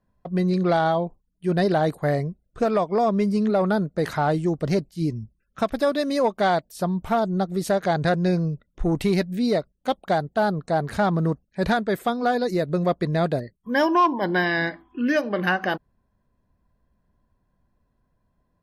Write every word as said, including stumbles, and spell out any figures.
แม่หญิงลาวอยู่ในหลายแขวงเพื่อหลอกล่อแม่หญิงเหล่านั้นไปขายอยู่ประเทศจีนข้าพเจ้าได้มีโอกาสสัมภาษณ์นักวิชาการท่านหนึ่งผู้ที่เฮ็ดเวียกกับการต้านการฆ่ามนุษย์ให้ท่านไปฟังรายละเอียดเบิ่งว่าเป็นแนวใดแนวโน้มอันน่ะเรื่องปัญหาการ